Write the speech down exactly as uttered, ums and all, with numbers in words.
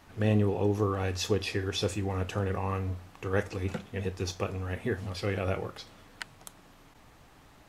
manual override switch here, so if you want to turn it on directly, you can hit this button right here. I'll show you how that works.